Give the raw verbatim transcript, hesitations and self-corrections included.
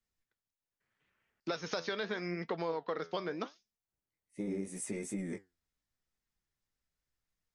Las estaciones en como corresponden, ¿no? Sí, sí, sí, sí.